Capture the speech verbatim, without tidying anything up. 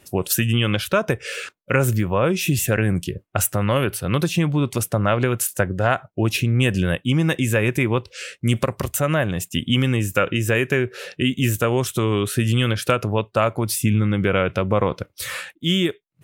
вот в Соединенные Штаты, развивающиеся рынки остановятся, ну точнее будут восстанавливаться тогда очень медленно. Именно из-за этой вот непропорциональности, именно из-за, из-за этой, из-за того, что Соединенные Штаты вот так вот сильно набирают обороты. И